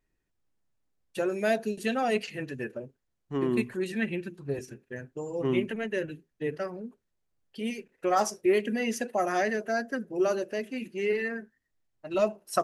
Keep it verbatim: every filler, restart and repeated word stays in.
चल मैं तुझे ना एक हिंट देता हूँ, क्योंकि हम्म। क्विज में हिंट तो दे सकते हैं, तो हम्म। हिंट में दे, देता हूँ कि क्लास एट में इसे पढ़ाया जाता है, तो बोला जाता है कि ये मतलब